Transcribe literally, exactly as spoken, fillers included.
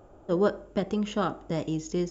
the word betting shop there is this